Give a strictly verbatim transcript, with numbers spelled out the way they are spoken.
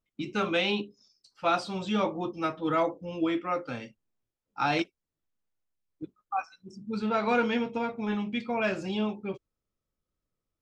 E também faço uns iogurte natural com whey protein. Aí, inclusive, agora mesmo eu estava comendo um picolézinho que eu